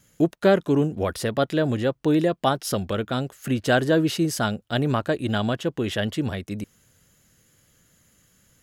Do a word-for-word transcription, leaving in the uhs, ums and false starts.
उपकार करून व्हॉट्सऍपांतल्या म्हज्या पयल्या पांच संपर्कांक फ्रिचार्जाविशीं सांग आनी म्हाका इनामाच्या पयशांची म्हायती दी.